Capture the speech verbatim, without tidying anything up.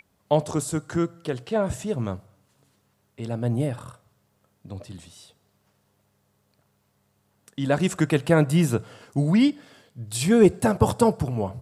entre ce que quelqu'un affirme et la manière dont il vit. Il arrive que quelqu'un dise « Oui, Dieu est important pour moi ».